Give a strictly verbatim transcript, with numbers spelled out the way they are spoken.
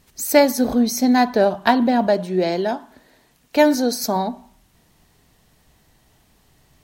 seize rue Sénateur Albert Baduel, quinze, cent